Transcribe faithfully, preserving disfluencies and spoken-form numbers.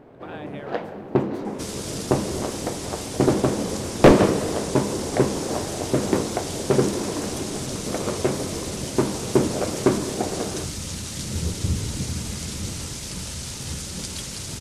Bye, Harry.